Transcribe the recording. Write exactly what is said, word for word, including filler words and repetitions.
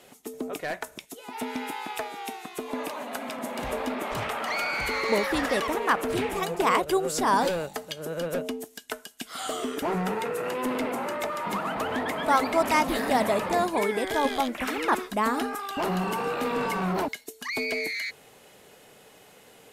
Okay. Bộ phim về cá mập khiến khán giả run sợ. Còn cô ta thì chờ đợi cơ hội để câu con cá mập đó.